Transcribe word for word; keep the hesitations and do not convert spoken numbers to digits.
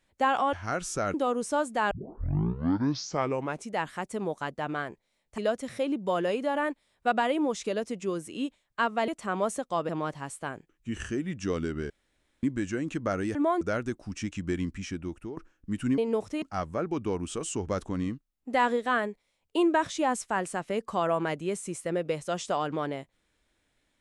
در آن هر سر داروساز در سلامتی در خط مقدمن، تحلیلات خیلی بالایی دارن و برای مشکلات جزئی اول تماس قابل اعتماد هستن. که خیلی جالبه. به جای اینکه برای درد کوچکی بریم پیش دکتر، میتونیم این نقطه اول با داروساز صحبت کنیم. دقیقاً این بخشی از فلسفه کارآمدی سیستم بهداشت آلمانه.